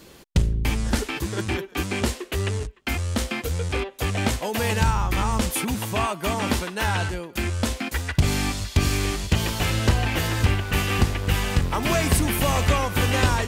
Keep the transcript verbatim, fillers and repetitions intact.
Oh man, I'm, I'm too far gone for now, dude. I'm way too far gone for now.